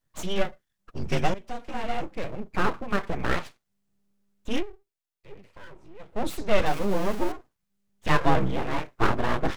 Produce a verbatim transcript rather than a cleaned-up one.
Entendeu? Então, cara, era o quê? Um cálculo matemático que ele fazia considerando o ângulo, que agora ia, né, quadrada